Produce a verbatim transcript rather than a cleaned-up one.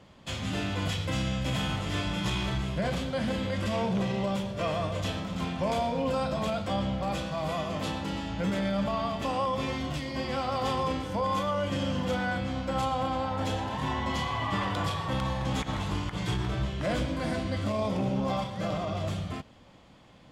Henne henne kohuaka, koule ole apaha. Me a mama for you and I. Henne henne kohuaka.